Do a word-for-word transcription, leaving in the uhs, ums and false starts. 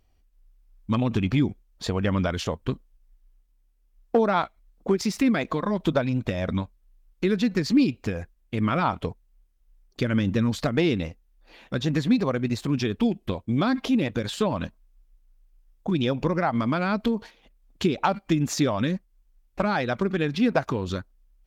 ma molto di più, se vogliamo andare sotto. Ora, quel sistema è corrotto dall'interno e l'agente Smith è malato. Chiaramente non sta bene. L'agente Smith vorrebbe distruggere tutto, macchine e persone. Quindi è un programma malato che, attenzione, trae la propria energia da cosa?